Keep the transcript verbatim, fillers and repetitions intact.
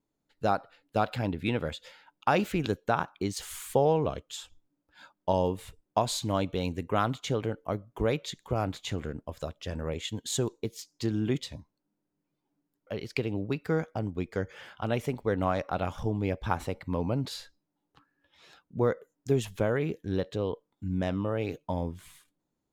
that that kind of universe. I feel that that is fallout of us now being the grandchildren or great-grandchildren of that generation. So it's diluting. It's getting weaker and weaker. And I think we're now at a homeopathic moment where there's very little memory of